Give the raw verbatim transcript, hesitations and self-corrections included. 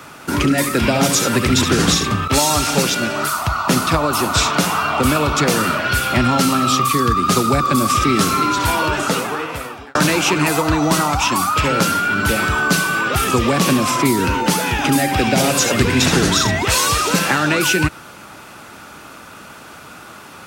Connect the dots of the conspiracy. Law enforcement, intelligence, the military, and Homeland Security, the weapon of fear. Our nation has only one option, terror and death. The weapon of fear. Connect the dots of the conspiracy. Our nation